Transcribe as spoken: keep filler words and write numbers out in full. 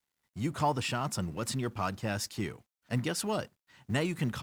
You call the shots on what's in your podcast queue. And guess what? Now you can call